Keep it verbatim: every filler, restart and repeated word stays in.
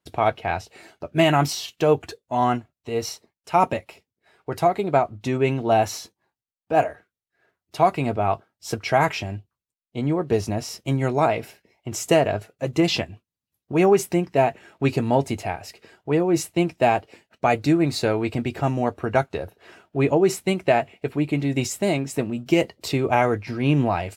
podcast. But man, I'm stoked on this topic. We're talking about doing less better. Talking about subtraction in your business, in your life, instead of addition. We always think that we can multitask. We always think that by doing so, we can become more productive. We always think that if we can do these things, then we get to our dream life.